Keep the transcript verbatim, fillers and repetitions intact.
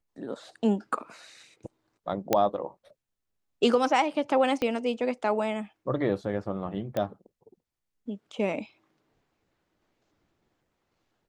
Los incas. Van cuatro. ¿Y cómo sabes que está buena si yo no te he dicho que está buena? Porque yo sé que son los incas. Che.